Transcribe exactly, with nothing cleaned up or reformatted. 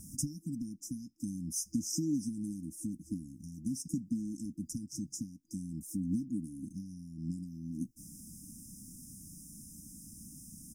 Talking about trap games, the shoe is on the other foot here. Uh, this could be a potential trap game for Liberty. Um, you know,